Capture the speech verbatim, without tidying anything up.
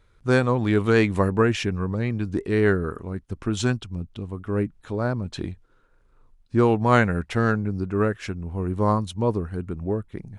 Then only a vague vibration remained in the air, like the presentiment of a great calamity. The old miner turned in the direction where Ivan's mother had been working.